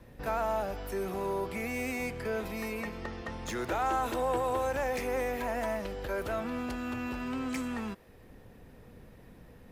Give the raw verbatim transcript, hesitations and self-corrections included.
मुलाकात होगी कभी, जुदा हो रहे हैं कदम।